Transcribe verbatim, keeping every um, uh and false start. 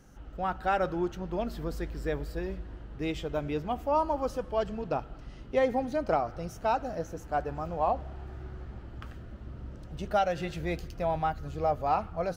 com a cara do último dono. Se você quiser, você deixa da mesma forma, ou você pode mudar. E aí vamos entrar, ó. Tem escada, essa escada é manual. De cara a gente vê aqui que tem uma máquina de lavar. Olha